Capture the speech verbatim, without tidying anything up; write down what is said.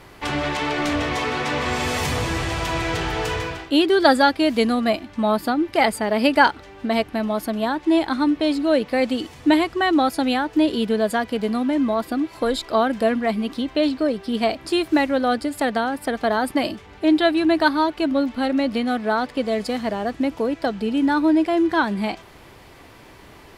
ईद उल अज़हा के दिनों में मौसम कैसा रहेगा? महकमा मौसमियात ने अहम पेशगोई कर दी। महकमा मौसमियात ने ईद उल अज़हा के दिनों में मौसम खुश्क और गर्म रहने की पेशगोई की है। चीफ मेट्रोलॉजिस्ट सरदार सरफराज ने इंटरव्यू में कहा कि मुल्क भर में दिन और रात के दर्जे हरारत में कोई तब्दीली न होने का इम्कान है।